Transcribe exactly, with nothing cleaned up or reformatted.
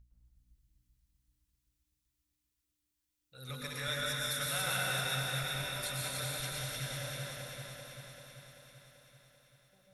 Lo que te iba a decir, suena, suena